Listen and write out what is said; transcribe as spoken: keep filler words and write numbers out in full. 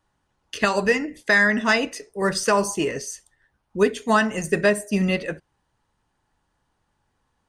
Kelvin, Fahrenheit, or Celsius? Which one is the best unit of